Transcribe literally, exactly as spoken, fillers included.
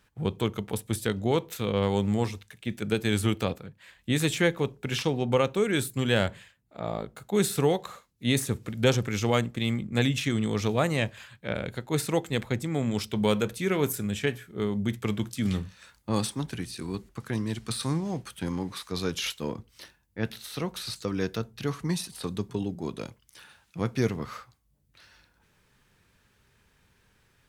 Вот только спустя год он может какие-то дать результаты. Если человек вот пришел в лабораторию с нуля, какой срок, если даже при, желании, при наличии у него желания, какой срок необходим ему, чтобы адаптироваться и начать быть продуктивным? Смотрите, вот по крайней мере по своему опыту я могу сказать, что этот срок составляет от трех месяцев до полугода. Во-первых,